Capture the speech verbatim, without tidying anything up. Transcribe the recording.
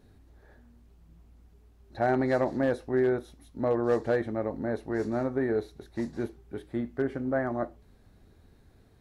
Timing I don't mess with, motor rotation I don't mess with, none of this. Just keep just just keep pushing down like